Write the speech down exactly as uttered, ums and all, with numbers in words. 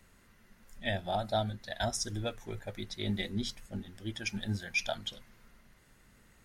Er war damit der erste Liverpool-Kapitän, der nicht von den Britischen Inseln stammte.